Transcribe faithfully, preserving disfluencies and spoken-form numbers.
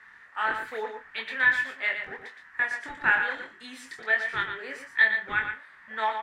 Our Fort International Airport has two parallel east-west runways and one north